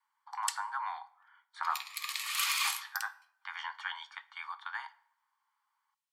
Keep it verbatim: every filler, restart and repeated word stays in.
コモさんがもうそのディビジョンスリーに行くっていうことで